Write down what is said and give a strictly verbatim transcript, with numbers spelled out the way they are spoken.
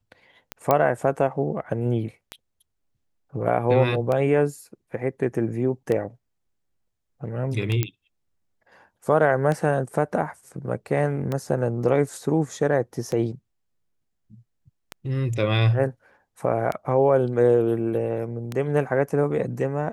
فرع فتحه على النيل، بقى هو تمام. مميز في حتة الفيو بتاعه. تمام. جميل. فرع مثلا فتح في مكان مثلا درايف ثرو في شارع التسعين. امم تمام. حلو. فهو الم- ال- من ضمن الحاجات اللي هو بيقدمها